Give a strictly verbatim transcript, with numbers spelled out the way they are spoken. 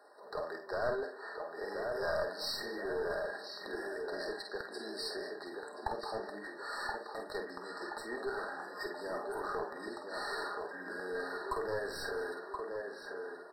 dans l'étal, et à l'issue euh, de, des expertises et du compte rendu du cabinet d'études, eh bien aujourd'hui, le collège, collège